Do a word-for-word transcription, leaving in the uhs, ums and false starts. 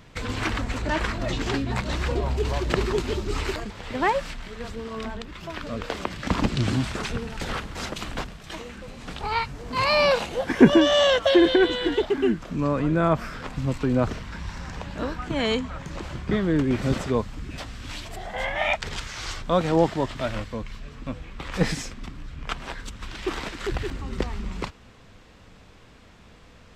Давай. No, enough. Not enough. Okay. Okay, baby. Let's go. Okay, walk, walk. I have walk. Oh. Yes.